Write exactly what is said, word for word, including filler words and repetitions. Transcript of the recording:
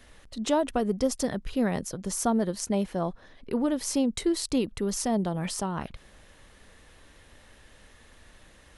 To judge by the distant appearance of the summit of Snaefell, it would have seemed too steep to ascend on our side.